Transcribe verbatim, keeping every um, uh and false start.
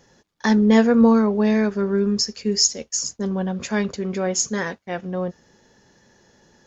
I'm never more aware of a room's acoustics than when I'm trying to enjoy a snack I have no intention of eating.